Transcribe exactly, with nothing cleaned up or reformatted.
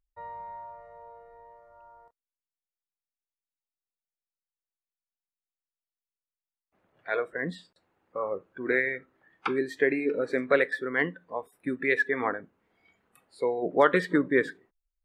Hello friends, uh, today we will study a simple experiment of Q P S K modem. So what is Q P S K?